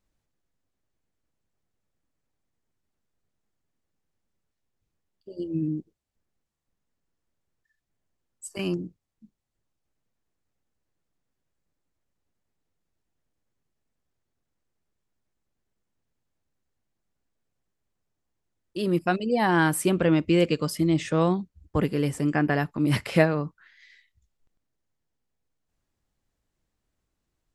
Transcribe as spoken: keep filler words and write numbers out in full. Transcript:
Y, sí, y mi familia siempre me pide que cocine yo porque les encantan las comidas que hago.